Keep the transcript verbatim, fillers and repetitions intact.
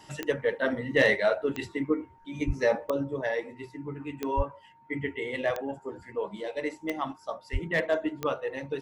से जब डाटा मिल जाएगा तो डिस्ट्रीब्यूट की एग्जांपल जो है डिस्ट्रीब्यूट की जो भी डिटेल है वो फुलफिल होगी। अगर इसमें हम सबसे ही डाटा भिजवाते रहें तो